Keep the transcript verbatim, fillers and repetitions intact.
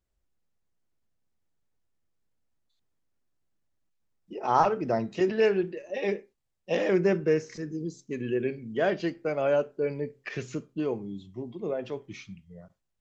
Ya harbiden kediler ev- evde beslediğimiz kedilerin gerçekten hayatlarını kısıtlıyor muyuz? Bu, bunu ben çok düşündüm ya.